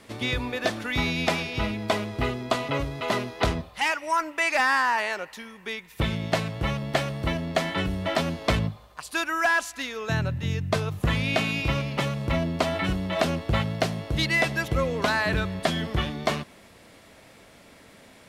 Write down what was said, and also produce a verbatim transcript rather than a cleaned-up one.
give me the cream. Had one big eye and a two big feet. I stood right still and I did the free. He did the stroll right up to me.